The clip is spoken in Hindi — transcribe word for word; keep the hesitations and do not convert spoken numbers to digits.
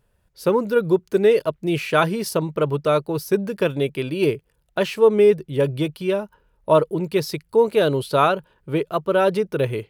समुद्रगुप्त ने अपनी शाही संप्रभुता को सिद्ध करने के लिए अश्वमेध यज्ञ किया और उनके सिक्कों के अनुसार वे अपराजित रहे।